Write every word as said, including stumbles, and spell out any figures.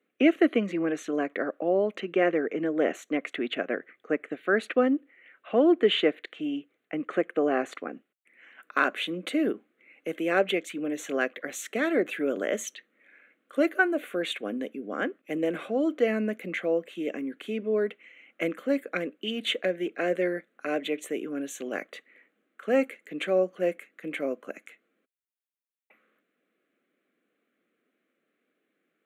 If the things you want to select are all together in a list next to each other, click the first one, hold the Shift key, and click the last one. Option two. If the objects you want to select are scattered through a list, click on the first one that you want, and then hold down the Control key on your keyboard and click on each of the other objects that you want to select. Click, Control, click, Control, click.